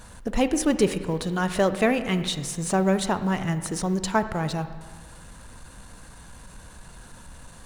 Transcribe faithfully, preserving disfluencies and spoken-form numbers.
The papers were difficult and I felt very anxious as I wrote out my answers on the typewriter.